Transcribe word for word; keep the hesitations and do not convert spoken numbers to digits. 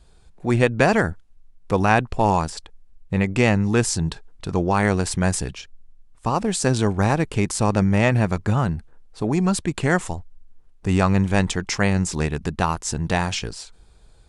"We had better." The lad paused and again listened to the wireless message. "Father says Eradicate saw the man have a gun, so we must be careful." The young inventor translated the dots and dashes.